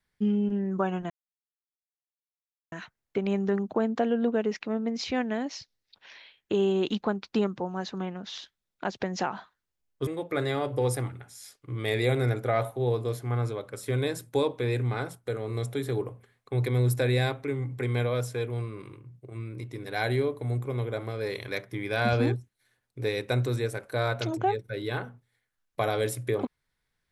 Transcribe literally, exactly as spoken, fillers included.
Mm, bueno, nada, teniendo en cuenta los lugares que me mencionas, eh, ¿y cuánto tiempo más o menos has pensado? Pues tengo planeado dos semanas. Me dieron en el trabajo dos semanas de vacaciones. Puedo pedir más, pero no estoy seguro. Como que me gustaría prim- primero hacer un, un itinerario, como un cronograma de, de Ujú, actividades, de tantos días acá, tantos ok, días allá, para ver si pido más.